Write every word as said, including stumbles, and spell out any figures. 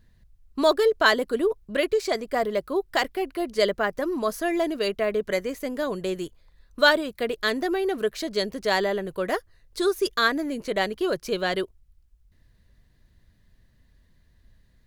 మొఘల్ పాలకులు, బ్రిటిష్ అధికారులకు కర్కట్గఢ్ జలపాతం మొసళ్ళను వేటాడే ప్రదేశంగా ఉండేది, వారు ఇక్కడి అందమైన వృక్ష జంతుజాలాలను కూడా చూసి ఆనందించడానికి వచ్చేవారు.